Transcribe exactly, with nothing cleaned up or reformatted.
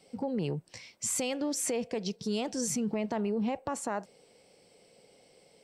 cinco mil, sendo cerca de quinhentos e cinquenta mil repassados